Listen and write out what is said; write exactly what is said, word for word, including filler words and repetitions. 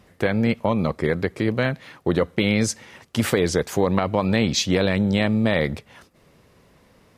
tenni annak érdekében, hogy a pénz kifejezett formában ne is jelenjen meg.